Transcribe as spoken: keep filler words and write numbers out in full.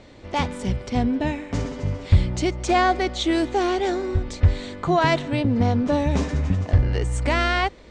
That September, to tell the truth, I don't quite remember the sky.